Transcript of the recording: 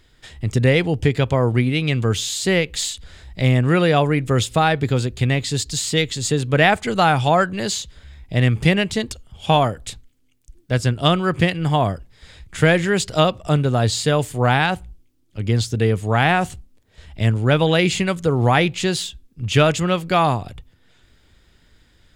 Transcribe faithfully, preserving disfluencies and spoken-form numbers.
And today we'll pick up our reading in verse six, and really I'll read verse five because it connects us to six. It says, "But after thy hardness and impenitent heart," that's an unrepentant heart, "treasurest up unto thyself wrath against the day of wrath and revelation of the righteous judgment of God."